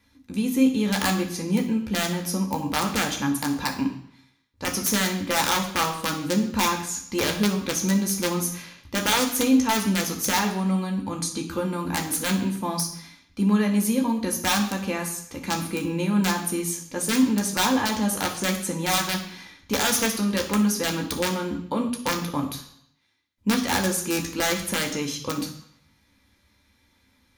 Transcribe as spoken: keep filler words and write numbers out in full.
wie sie ihre ambitionierten Pläne zum Umbau Deutschlands anpacken. Dazu zählen der Aufbau von Windparks, die Erhöhung des Mindestlohns, der Bau zehntausender Sozialwohnungen und die Gründung eines Rentenfonds, die Modernisierung des Bahnverkehrs, der Kampf gegen Neonazis, das Senken des Wahlalters auf sechzehn Jahre, die Ausrüstung der Bundeswehr mit Drohnen und, und, und. Nicht alles geht gleichzeitig und